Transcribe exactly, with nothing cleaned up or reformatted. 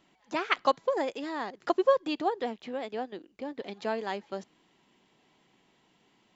Yeah, got people like yeah, got people they don't want to have children and they want to they want to enjoy life first.